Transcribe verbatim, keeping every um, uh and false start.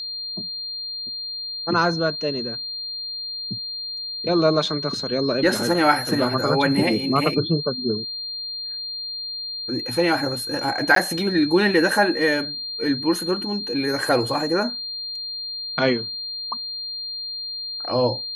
انا عايز بقى التاني ده. يلا يلا عشان تخسر، يلا يا اسطى ابلع ثانيه ابلع واحده ثانيه ابلع، ما واحده، هو اعتقدش انت النهائي تجيب، ما النهائي اعتقدش انت تجيب. ثانيه واحده بس. آه، انت عايز تجيب الجون اللي دخل آه، البروسيا دورتموند اللي دخله، صح كده؟ ايوه. اه.